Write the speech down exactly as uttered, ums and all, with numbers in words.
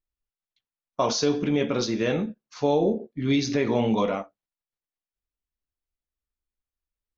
El seu primer president fou Lluís de Góngora.